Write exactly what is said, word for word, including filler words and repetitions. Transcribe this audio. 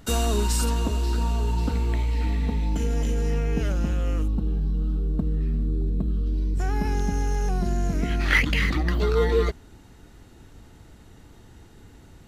Ghost. I gotta go.